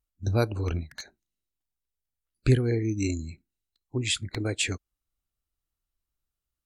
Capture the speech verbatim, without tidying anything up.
Два дворника. Первое видение. Уличный кабачок.